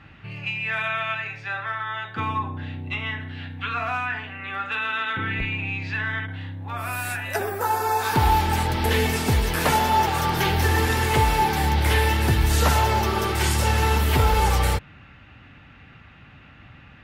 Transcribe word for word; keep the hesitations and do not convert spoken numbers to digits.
eyes am I going blind? You're the reason why.